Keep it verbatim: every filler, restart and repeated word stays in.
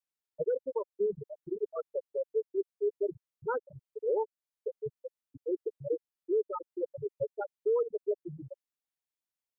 अगर तुम अपनी नौकरी और कर्तव्य को छोड़कर ना चाहते हो तो इस आपके अनुभव का कोई मतलब नहीं है।